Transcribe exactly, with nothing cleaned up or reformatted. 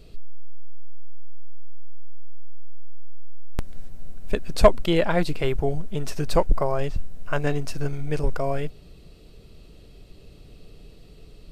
Fit the top gear outer cable into the top guide and then into the middle guide.